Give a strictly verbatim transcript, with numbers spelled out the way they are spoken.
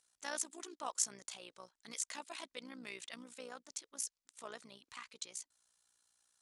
There was a wooden box on the table, and its cover had been removed and revealed that it was full of neat packages.